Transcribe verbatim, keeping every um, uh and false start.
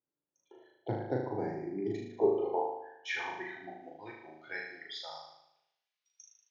Tak takové je měřítko toho, čeho bychom mohli konkrétně dosáhnout.